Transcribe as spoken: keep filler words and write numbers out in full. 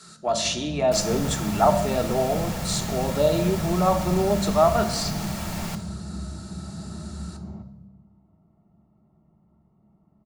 Was she as those who love their lords, or they who love the lords of others?